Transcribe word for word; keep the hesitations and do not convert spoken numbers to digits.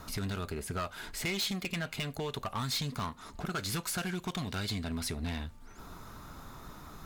必要になるわけですが、精神的な健康とか安心感、これが持続されることも大事になりますよね。